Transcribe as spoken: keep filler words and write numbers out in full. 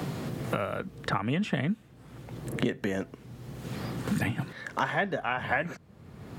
Uh, Tommy and Shane. Get bent. Damn. I had to. I had to.